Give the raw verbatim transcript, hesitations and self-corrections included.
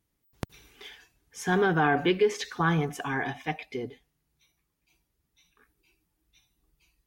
Some of our biggest clients are affected.